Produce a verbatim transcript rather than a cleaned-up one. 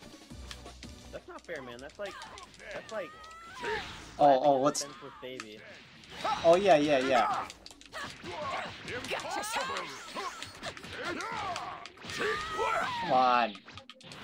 That's not fair, man. That's like, that's like. Oh, oh, what's? Baby. Oh yeah, yeah, yeah. Come on.